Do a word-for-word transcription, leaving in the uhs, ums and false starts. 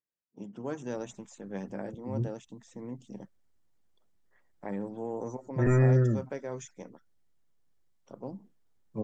E duas delas tem que ser verdade e uma Uhum. delas tem que ser mentira. Aí eu vou, eu vou começar e tu vai Hum, pegar o esquema, tá bom?